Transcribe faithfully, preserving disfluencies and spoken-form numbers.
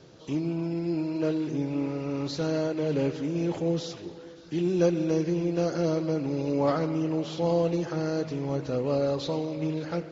إن الإنسان لفي خسر إلا الذين آمنوا وعملوا الصالحات وتواصوا بالحق